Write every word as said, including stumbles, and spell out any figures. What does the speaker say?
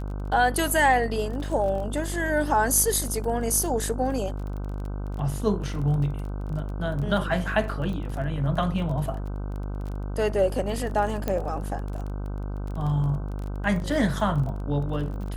呃，就在临潼，就是好像四十几公里，四五十公里。啊，四五十公里，那那那还、嗯、还可以，反正也能当天往返。对对，肯定是当天可以往返的。啊，哎，震撼吗？我我